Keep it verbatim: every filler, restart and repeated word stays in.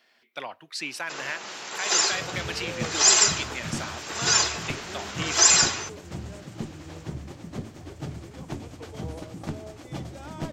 ตลอดทุกซีซั่นนะฮะใครสนใจโปรแกรมบัญชีหรือธุรกิจเนี่ยสามารถติดต่อที่